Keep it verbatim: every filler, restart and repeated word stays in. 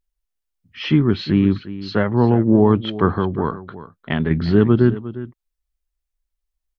She received several awards for her work and exhibited